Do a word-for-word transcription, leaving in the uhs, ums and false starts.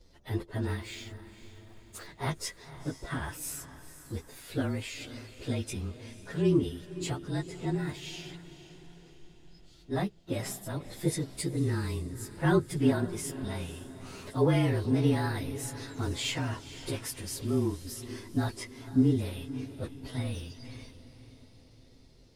and panache. At the pass, with flourish plating creamy chocolate ganache. Like guests outfitted to the nines, proud to be on display, aware of many eyes on sharp, dexterous moves, not melee, but play.